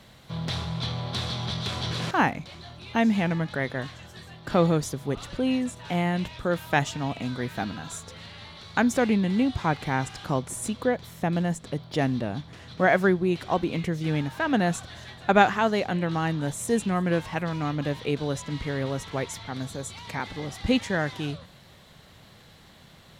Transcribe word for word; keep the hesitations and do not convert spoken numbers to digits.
Hi, I'm Hannah McGregor, co-host of Witch Please and professional angry feminist. I'm starting a new podcast called Secret Feminist Agenda, where every week I'll be interviewing a feminist about how they undermine the cis-normative, heteronormative, ableist, imperialist, white supremacist, capitalist patriarchy